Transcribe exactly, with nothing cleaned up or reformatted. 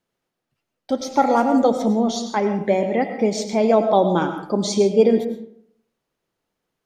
Tots parlaven del famós all pebre que es feia al Palmar, com si hagueren fet...